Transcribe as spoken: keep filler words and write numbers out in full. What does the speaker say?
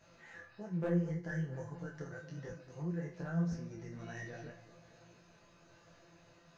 बहुत बड़े इंतहाई मोहब्बत और अकीदत और एहतराम से ये दिन मनाया जा रहा है।